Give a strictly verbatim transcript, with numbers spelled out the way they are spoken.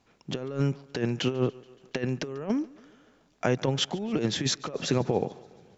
Jalan Tenter- Tenteram, Ai Tong School and Swiss Club Singapore